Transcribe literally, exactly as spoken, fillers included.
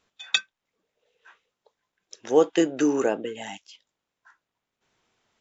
Вот и дура блять